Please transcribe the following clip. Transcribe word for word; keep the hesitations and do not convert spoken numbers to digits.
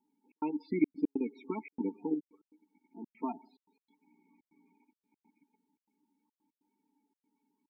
I see it's an expression of hope and trust.